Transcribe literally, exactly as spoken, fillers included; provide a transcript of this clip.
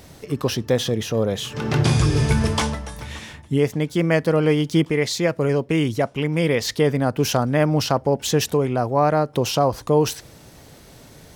είκοσι τέσσερις ώρες. Η Εθνική Μετεωρολογική Υπηρεσία προειδοποιεί για πλημμύρες και δυνατούς ανέμους απόψε στο Ιλαγουάρα, το South Coast